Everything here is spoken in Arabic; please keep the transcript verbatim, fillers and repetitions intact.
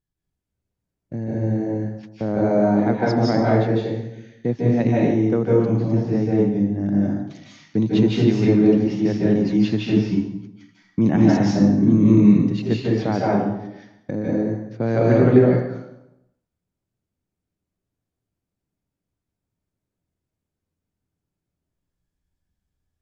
آه، فحابب أسمع رأيك يا باشا. شايف نهائي الدوري الإنجليزي إزاي بين آه، بين تشيلسي وريال مدريد؟ ريال باريس وتشيلسي، مين أحسن؟ مين تشكيلته تساعده؟ آه، فقول لي رأيك.